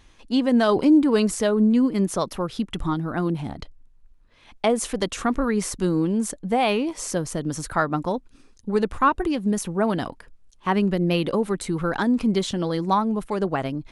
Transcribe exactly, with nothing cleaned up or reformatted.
even though in doing so new insults were heaped upon her own head. As for the trumpery spoons, they, so said Missus Carbuncle, were the property of Miss Roanoke, having been made over to her unconditionally long before the wedding,